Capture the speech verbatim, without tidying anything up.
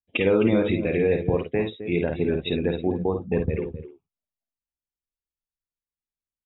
Arquero de Universitario de Deportes y de la Selección de fútbol de Perú.